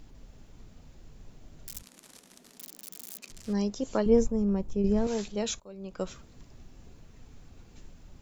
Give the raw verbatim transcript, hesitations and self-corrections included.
найти полезные материалы для школьников